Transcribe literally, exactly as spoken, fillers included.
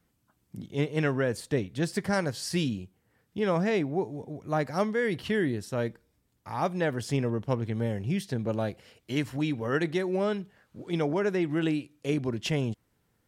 in, in a red state, just to kind of see, you know, hey, w- w- like, I'm very curious. Like, I've never seen a Republican mayor in Houston, but like, if we were to get one, you know, what are they really able to change?